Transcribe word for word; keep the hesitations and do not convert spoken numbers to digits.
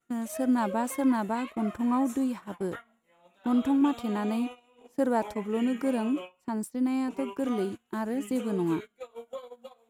सोरनाबा सोरनाबा गन्थङाव दै हाबो। गन्थं माथेनानै सोरबा थब्ल'नो गोरों, सानस्रिनायाथ' गोरलै आरो जेबो नङा।